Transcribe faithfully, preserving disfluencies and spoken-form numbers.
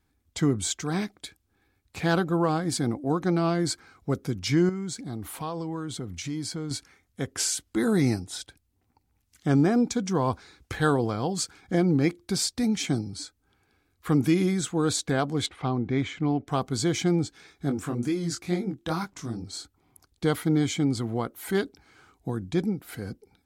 to abstract, categorize, and organize what the Jews and followers of Jesus experienced, and then to draw parallels and make distinctions. From these were established foundational propositions, and from these came doctrines, definitions of what fit or didn't fit